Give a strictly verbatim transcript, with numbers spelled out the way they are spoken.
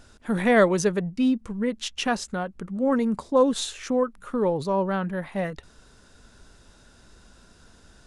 Her hair was of a deep, rich chestnut, but worn in close, short curls all round her head.